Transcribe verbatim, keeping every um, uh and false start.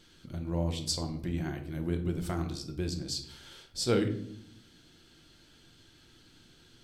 and Raj and Simon Behag, you know, we're, we're the founders of the business. So